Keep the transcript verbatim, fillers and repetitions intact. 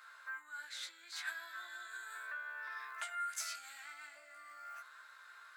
我时常